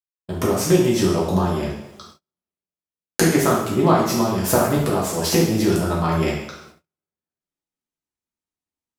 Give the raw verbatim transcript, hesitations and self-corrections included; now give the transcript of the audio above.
プラスでにじゅうろくまんえん。決算期にはいちまんえんさらにプラスをしてにじゅうななまんえん。